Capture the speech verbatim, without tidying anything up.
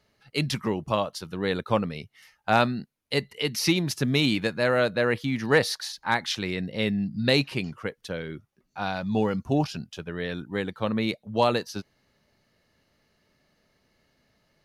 integral parts of the real economy, um, it it seems to me that there are there are huge risks actually in in making crypto uh, more important to the real real economy while it's a